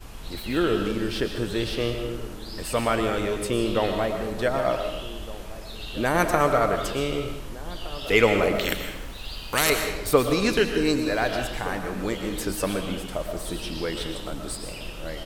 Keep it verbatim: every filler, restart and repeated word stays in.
If you're in a leadership position and somebody on your team don't like their job, nine times out of ten, they don't like you, right? So these are things that I just kind of went into some of these tougher situations understanding, right?